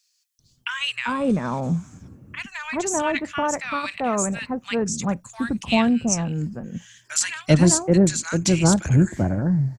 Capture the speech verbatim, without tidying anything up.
I know. I know. I don't know. I, I just, know, I just saw it at Costco, and it has the, and it has the like, like stupid corn cans. And, and I was like, it, was, it, is, it does not taste better. better.